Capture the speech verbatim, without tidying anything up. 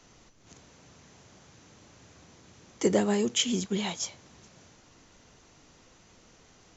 ты давай учись блядь